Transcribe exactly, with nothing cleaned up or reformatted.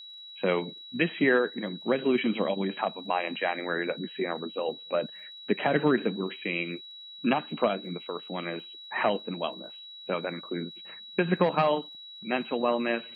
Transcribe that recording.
So this year, you know, resolutions are always top of mind in January that we see in our results, but the categories that we're seeing, not surprising, the first one is health and wellness. So that includes physical health, mental wellness,